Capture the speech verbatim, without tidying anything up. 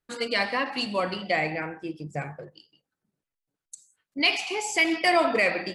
उसने क्या कहा, प्री बॉडी डायग्राम की एक एग्जांपल दी। नेक्स्ट है सेंटर ऑफ ग्रेविटी